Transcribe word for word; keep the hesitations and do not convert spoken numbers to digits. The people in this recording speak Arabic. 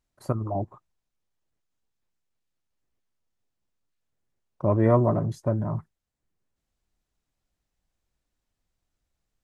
أحسن الموقع. طب يلا أنا مستني أهو.